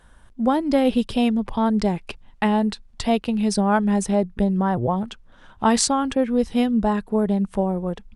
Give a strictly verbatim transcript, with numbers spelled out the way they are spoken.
One day he came upon deck, and, taking his arm as had been my wont, I sauntered with him backward and forward.